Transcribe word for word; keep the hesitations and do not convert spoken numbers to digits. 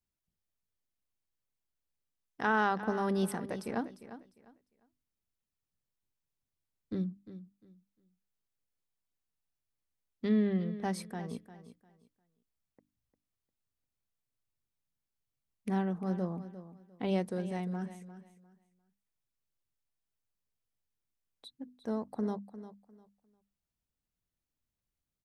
ああ、このお兄さんたちが。うん。うん、確かに。なるほど。ありがとうございます。ちょっと、この、